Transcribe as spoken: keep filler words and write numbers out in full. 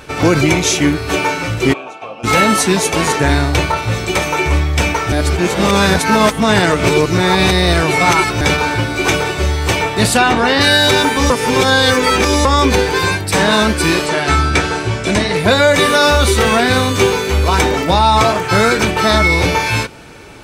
would he shoot his brothers and sisters down. That's this last North Marigold mare of Bucktown. Yes, I rambled from town to town, and they herded us around like a wild herd of cattle.